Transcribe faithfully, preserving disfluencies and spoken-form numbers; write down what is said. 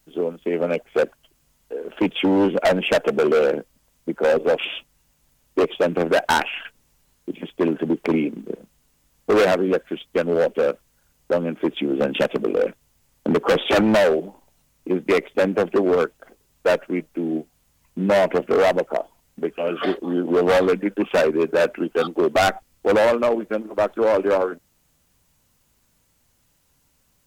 Zone seven except uh, Fitzroy and Chateaubelair because of the extent of the ash, which is still to be cleaned. So we have electricity and water down in Fitzroy and Chateaubelair. And the question now is the extent of the work that we do north of the Rabaca, because we, we've already decided that we can go back. Well, all now we can go back to all the orange.